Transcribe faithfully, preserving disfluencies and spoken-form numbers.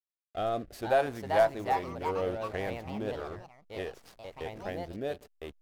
Um, so that is exactly what a neurotransmitter is. It transmits a